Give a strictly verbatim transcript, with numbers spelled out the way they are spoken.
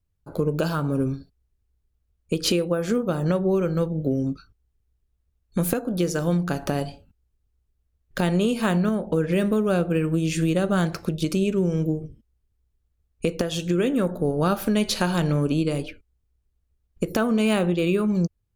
kuruga aha murimo. Ekyebwajuba n'obworo n'obugumba mufe kugyezaho omu katare. Kaniihano orurembo rwabire rwijwire abantu kugira irungu. Etajugirwe nyoko wafuna ekihaha noriirayo. Etawuni eyabire eri omu